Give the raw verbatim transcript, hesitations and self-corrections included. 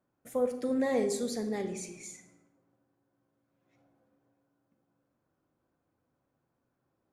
Fortuna en sus análisis.